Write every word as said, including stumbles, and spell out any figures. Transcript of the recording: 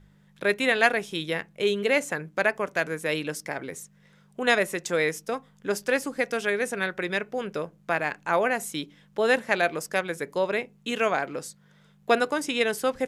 Retiran la rejilla e ingresan para cortar desde ahí los cables. Una vez hecho esto, los tres sujetos regresan al primer punto para, ahora sí, poder jalar los cables de cobre y robarlos. Cuando consiguieron su objetivo,